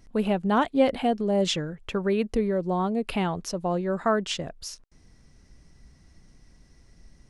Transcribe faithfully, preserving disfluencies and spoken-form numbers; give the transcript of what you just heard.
We have not yet had leisure to read through your long accounts of all your hardships.